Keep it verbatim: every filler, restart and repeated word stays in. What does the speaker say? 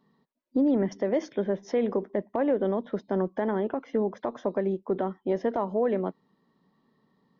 Inimeste vestlusest selgub, et paljud on otsustanud täna igaks juhuks taksoga liikuda ja seda hoolimata